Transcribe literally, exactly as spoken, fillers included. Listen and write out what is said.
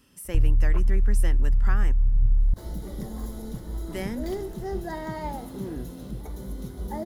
Saving thirty-three percent with Prime. Then...